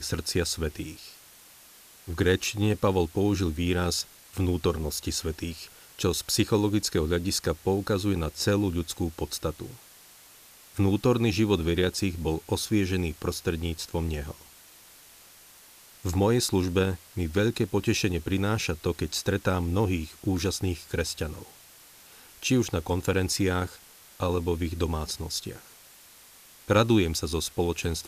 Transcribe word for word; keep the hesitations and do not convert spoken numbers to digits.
srdcia svätých. V gréčtine Pavol použil výraz vnútornosti svätých, čo z psychologického hľadiska poukazuje na celú ľudskú podstatu. Vnútorný život veriacich bol osviežený prostredníctvom neho. V mojej službe mi veľké potešenie prináša to, keď stretám mnohých úžasných kresťanov. Či už na konferenciách, alebo v ich domácnostiach. Radujem sa zo spoločenstva